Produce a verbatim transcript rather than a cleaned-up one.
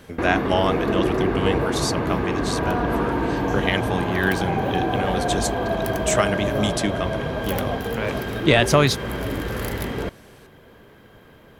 that long that knows what they're doing versus some company that's just been for, for a handful of years and it, you know is just trying to be a Me Too company. You know, right? Yeah, it's always